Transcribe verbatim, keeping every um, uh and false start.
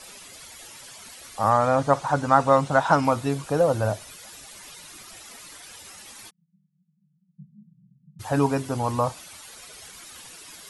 اه لو تاخد حد معاك بقى وانت رايح على المالديف كده ولا لا؟ حلو جدا والله.